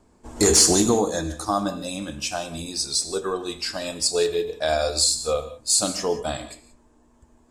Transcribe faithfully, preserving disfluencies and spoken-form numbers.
Its legal and common name in Chinese is literally translated as the "central bank".